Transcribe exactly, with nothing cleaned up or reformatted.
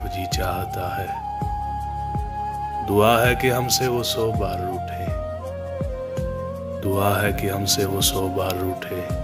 जी चाहता है, दुआ है कि हमसे वो सौ बार रूठे, दुआ है कि हमसे वो सौ बार रूठे।